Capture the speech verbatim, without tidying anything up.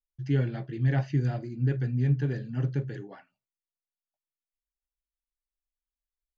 Se convirtió en la primera ciudad independiente del norte peruano.